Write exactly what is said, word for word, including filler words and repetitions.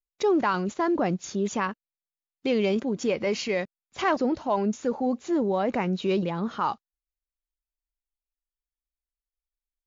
政党三管齐下。令人不解的是，蔡总统似乎自我感觉良好。